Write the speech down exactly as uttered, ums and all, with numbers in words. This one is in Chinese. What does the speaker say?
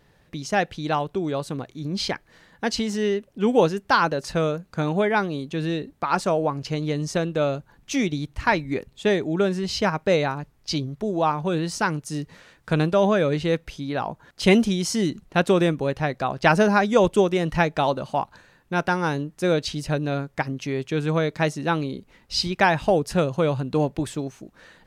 比赛疲劳度有什么影响。那其实如果是大的车，可能会让你就是把手往前延伸的距离太远，所以无论是下背啊、颈部啊，或者是上肢，可能都会有一些疲劳。前提是它坐垫不会太高，假设它右坐垫太高的话，那当然这个骑乘的感觉就是会开始让你膝盖后侧会有很多的不舒服。